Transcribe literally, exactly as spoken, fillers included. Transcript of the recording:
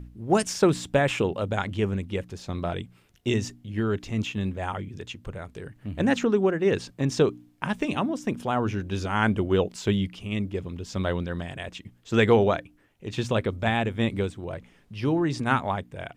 What's so special about giving a gift to somebody is your attention and value that you put out there. Mm-hmm. And that's really what it is. And so I think I almost think flowers are designed to wilt so you can give them to somebody when they're mad at you. So they go away. It's just like a bad event goes away. Jewelry's not like that.